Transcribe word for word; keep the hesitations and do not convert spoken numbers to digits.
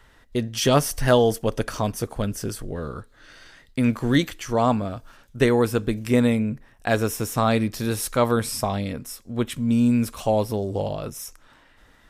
It just tells what the consequences were. In Greek drama, there was a beginning as a society to discover science, which means causal laws.